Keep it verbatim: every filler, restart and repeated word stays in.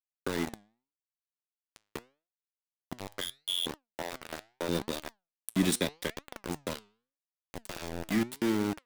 great. You just got to check YouTube.